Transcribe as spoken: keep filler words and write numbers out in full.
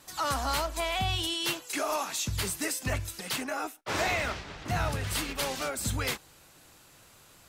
Uh-huh. Hey! Gosh, is this neck thick enough? Bam! Now it's evil versus Wick.